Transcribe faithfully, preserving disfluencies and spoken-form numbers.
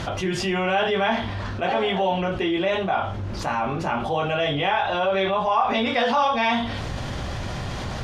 ชิลๆนะดีไหมแล้วก็มีวงดนตรีเล่นแบบสาม สามคนอะไรอย่างเงี้ยเออเพลงเพราะเพลงที่แกชอบไง